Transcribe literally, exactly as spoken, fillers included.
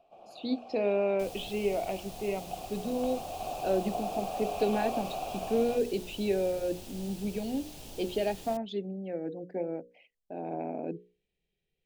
Ensuite, heu, j'ai ajouté un peu d'eau, heu, du concentré de tomate un tout petit peu et puis, heu, du bouillon et puis à la fin j'ai mis, heu, donc, heu heu